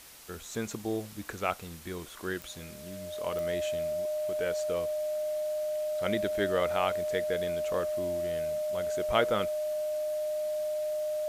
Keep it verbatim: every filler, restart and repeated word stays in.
sensible because I can build scripts and use automation with that stuff. So I need to figure out how I can take that into Chartfood. And like I said, Python